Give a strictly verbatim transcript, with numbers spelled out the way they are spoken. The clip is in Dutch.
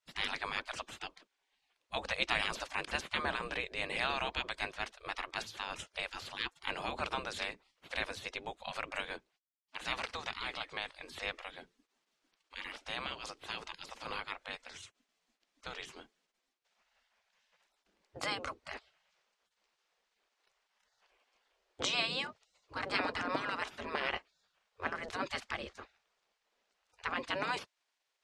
Eigenlijk een makers op stap. Ook de Italiaanse Francesca Melandri, die in heel Europa bekend werd met haar bestsellers Eva slaapt en Hoger dan de zee, schreef een cityboek over bruggen. Maar zij vertoefde eigenlijk meer in zeebruggen. Maar haar thema was hetzelfde als dat van Hagar Peters. Toerisme. Zeebrugge. G e io guardiamo dal molo verso il mare, ma l'orizzonte è sparito. Davanti a noi